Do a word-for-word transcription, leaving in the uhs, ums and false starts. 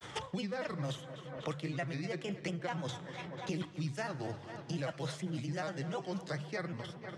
Cuidarnos, porque en la medida que tengamos el cuidado y la posibilidad de no contagiarnos